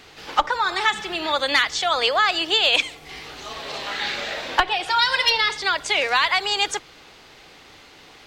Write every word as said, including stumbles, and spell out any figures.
Oh, come on, there has to be more than that, surely. Why are you here? Okay, so I want to be an astronaut too, right? I mean, it's a